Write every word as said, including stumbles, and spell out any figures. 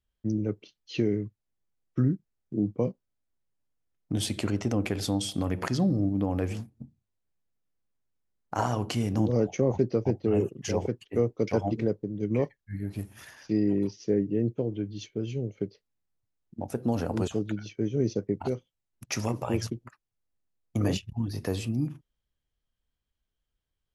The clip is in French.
Il l'applique euh, plus ou pas? De sécurité dans quel sens? Dans les prisons ou dans la vie? Ah, ok, non, Ouais, tu vois, en fait, en dans fait, la euh, vie, bah, en genre, fait, tu ok, vois, quand tu genre en appliques la peine de mort, ok, ok. c'est, c'est, il y a une sorte de dissuasion, en fait. En fait, non, j'ai Il y a une l'impression sorte de que, dissuasion et ça fait ah, peur. tu vois, C'est par pour le exemple, truc. Hein? imaginons aux États-Unis,